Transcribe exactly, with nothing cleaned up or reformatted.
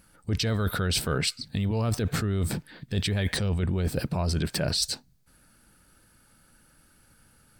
whichever occurs first, and you will have to prove that you had COVID with a positive test.